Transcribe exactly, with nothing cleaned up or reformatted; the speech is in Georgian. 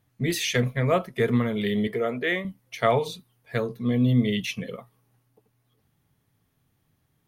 მის შემქმნელად გერმანელი იმიგრანტი ჩარლზ ფელტმენი მიიჩნევა.